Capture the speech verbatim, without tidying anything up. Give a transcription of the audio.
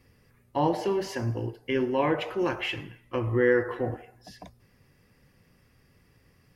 Also assembled a large collection of rare coins.